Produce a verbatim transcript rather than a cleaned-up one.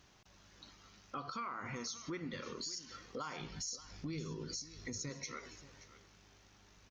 A car has windows, lights, wheels, et cetera.